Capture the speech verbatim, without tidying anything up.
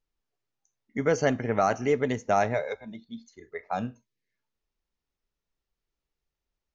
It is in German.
Über sein Privatleben ist daher öffentlich nicht viel bekannt.